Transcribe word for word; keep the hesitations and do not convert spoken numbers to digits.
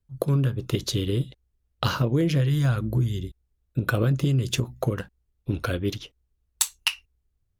okunda bitekyere ahabw'enjara eyagwire nkaba ntiine kyokukora nkabirya.